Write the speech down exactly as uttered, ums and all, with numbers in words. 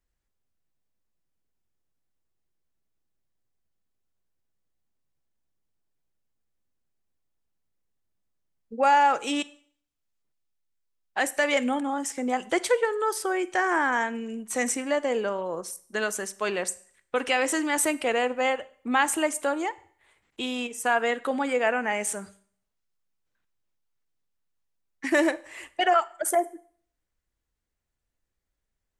Wow, y ah, está bien, no, no, es genial. De hecho, yo no soy tan sensible de los de los spoilers, porque a veces me hacen querer ver más la historia y saber cómo llegaron a eso. Pero, o sea,